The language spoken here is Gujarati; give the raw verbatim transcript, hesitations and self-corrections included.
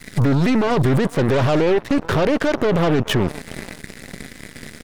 દિલ્હીમાં વિવિધ સંગ્રહાલયોથી ખરેખર પ્રભાવિત છું.